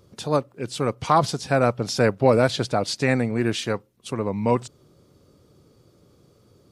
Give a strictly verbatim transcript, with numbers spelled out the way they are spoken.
until it, it sort of pops its head up and say, boy, that's just outstanding leadership, sort of emotes.